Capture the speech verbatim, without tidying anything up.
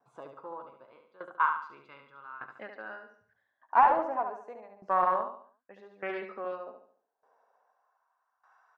so corny, but it does actually change your life. It does. I also have a singing bowl, which is really cool.